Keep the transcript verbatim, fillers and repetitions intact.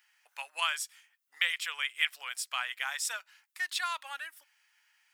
but was majorly influenced by you guys. So good job on influence.